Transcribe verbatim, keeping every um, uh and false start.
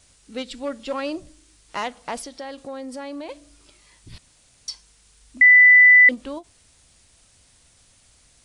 which would join at acetyl coenzyme A into